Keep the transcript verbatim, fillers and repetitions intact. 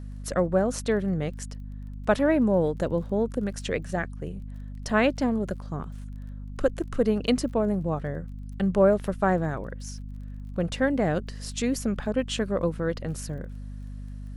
are well stirred and mixed, butter a mould that will hold the mixture exactly, tie it down with a cloth, put the pudding into boiling water, and boil for five hours. When turned out, strew some powdered sugar over it and serve.